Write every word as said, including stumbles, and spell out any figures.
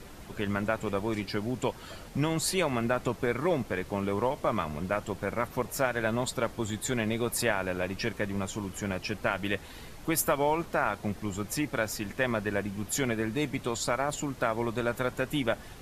che il mandato da voi ricevuto non sia un mandato per rompere con l'Europa, ma un mandato per rafforzare la nostra posizione negoziale alla ricerca di una soluzione accettabile. Questa volta, ha concluso Tsipras, il tema della riduzione del debito sarà sul tavolo della trattativa.